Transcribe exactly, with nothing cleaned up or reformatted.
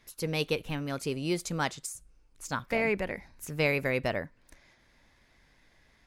to make it chamomile tea. If you use too much, it's it's not good. Very bitter. It's very, very bitter.